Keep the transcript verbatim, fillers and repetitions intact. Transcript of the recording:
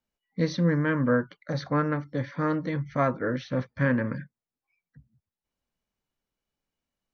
He is remembered as one of the founding fathers of Panama.